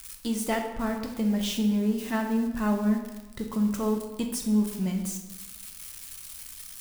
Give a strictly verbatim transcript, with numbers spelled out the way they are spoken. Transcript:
Is that part of the machinery having power to control its movements?